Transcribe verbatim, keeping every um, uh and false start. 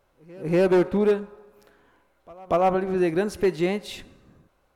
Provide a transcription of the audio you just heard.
Reabertura. Palavra livre de grande expediente.